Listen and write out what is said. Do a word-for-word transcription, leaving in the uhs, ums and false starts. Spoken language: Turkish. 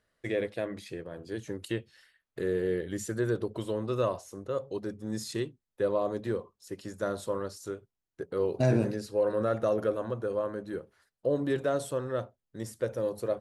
gereken bir şey bence. Çünkü e, lisede de dokuz onda da aslında o dediğiniz şey devam ediyor. sekizden sonrası de- o Evet. dediğiniz hormonal dalgalanma devam ediyor. on birden sonra nispeten o